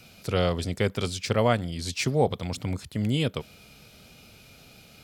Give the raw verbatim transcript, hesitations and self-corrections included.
возникает разочарование. Из-за чего? Потому что мы хотим не это.